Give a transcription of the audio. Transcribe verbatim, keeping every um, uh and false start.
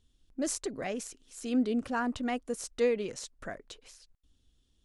Mister Gracie seemed inclined to make the sturdiest protest.